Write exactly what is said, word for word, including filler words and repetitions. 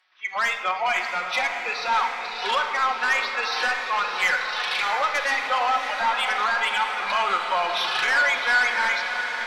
Raise the voice. Now check this out. Look how nice this set's on here. Now look at that go up without even revving up the motor, folks. Very, very nice.